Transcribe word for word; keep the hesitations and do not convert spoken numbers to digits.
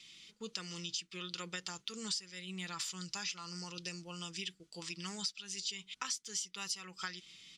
În municipiul Drobeta Turnu Severin era fruntaș la numărul de îmbolnăviri cu COVID nouăsprezece. Astăzi, situația localității